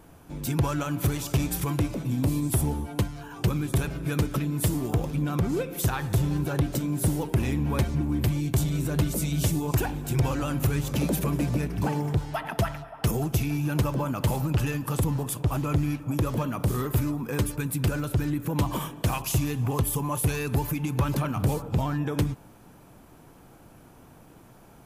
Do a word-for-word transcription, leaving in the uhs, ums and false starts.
Timberland fresh kicks from the clean so. When me step, yeah me clean so. In a me rips are jeans are the things so. Plain white Louis V T's are the seashore. Timberland fresh kicks from the get-go. Gucci and Gabbana, Calvin Klein, custom box underneath me have on a perfume, expensive dollar smelly for my dark shade, but some say go for the bandana. But man them